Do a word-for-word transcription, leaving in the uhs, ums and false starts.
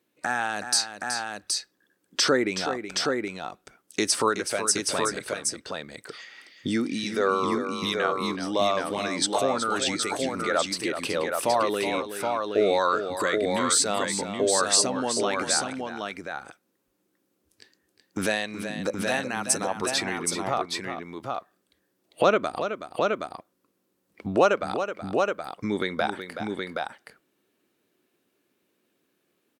at at trading, trading up, up, trading up. It's for a defensive, it's for a defensive playmaker. You either, you, you know, you love you know, one of these corners, you think you can get up to get killed, Farley, Farley, or Greg Newsome, or someone like that. Someone like that. Then, then, then that's an opportunity to move up. To move up. What about? What about? What about? What about? What about? What about moving back? Moving back. Moving back.